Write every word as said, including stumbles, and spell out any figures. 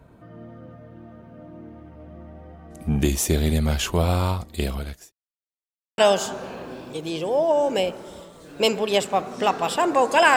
Desserrez les mâchoires et relaxez. Je dis, oh, mais même pour les plats passants, pas au calage.